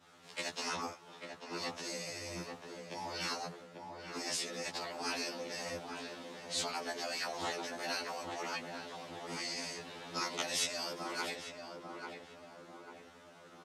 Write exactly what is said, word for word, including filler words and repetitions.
Solamente veíamos gente en verano por ahí, agradecido de por la